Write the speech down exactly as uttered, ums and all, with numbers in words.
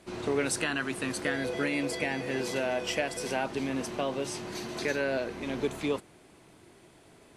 So we're going to scan everything, scan his brain, scan his uh, chest, his abdomen, his pelvis, get a you know good feel.